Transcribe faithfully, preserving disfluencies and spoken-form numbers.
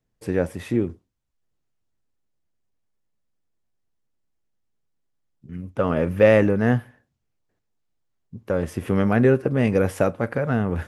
Você já assistiu? Então, é velho, né? Então, esse filme é maneiro também, é engraçado pra caramba.